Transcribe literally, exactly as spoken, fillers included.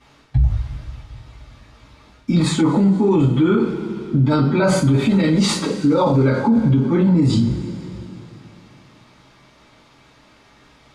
Il se compose de d'un place de finaliste lors de la Coupe de Polynésie.